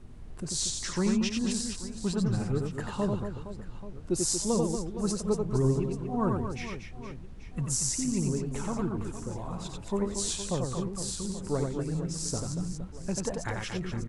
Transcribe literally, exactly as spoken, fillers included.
The strangeness was a matter of color. The slope was of a brilliant orange, and seemingly covered with frost, for it sparkled so brightly in the sun as to actually